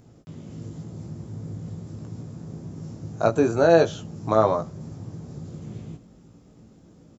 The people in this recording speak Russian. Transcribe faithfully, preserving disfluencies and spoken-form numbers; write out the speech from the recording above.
А ты знаешь, мама